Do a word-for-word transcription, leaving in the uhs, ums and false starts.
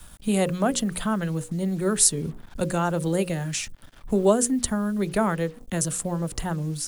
He had much in common with Ningirsu, a god of Lagash, who was in turn regarded as a form of Tammuz.